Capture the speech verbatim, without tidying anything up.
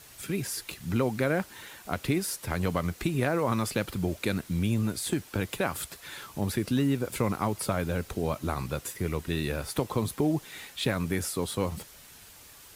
Frisk, bloggare, artist, han jobbar med P R och han har släppt boken Min superkraft om sitt liv från outsider på landet till att bli Stockholmsbo, kändis och så